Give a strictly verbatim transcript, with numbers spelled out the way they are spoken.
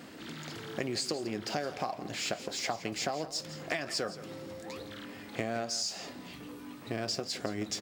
And you stole the entire pot when the chef was chopping shallots? Answer! Yes. Yes, that's right.